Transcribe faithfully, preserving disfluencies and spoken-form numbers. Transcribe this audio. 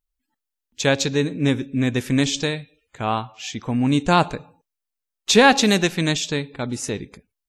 Ceea ce de, ne, ne definește ca și comunitate. Ceea ce ne definește ca biserică.